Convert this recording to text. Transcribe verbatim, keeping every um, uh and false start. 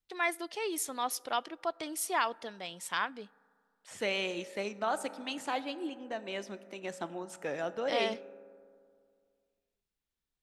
Mais do que isso, nosso próprio potencial também, sabe? Sei, sei. Nossa, que mensagem linda mesmo que tem essa música. Eu adorei. É.